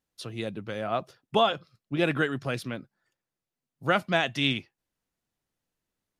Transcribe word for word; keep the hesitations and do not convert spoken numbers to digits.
so he had to pay up. But we got a great replacement. Ref Matt D.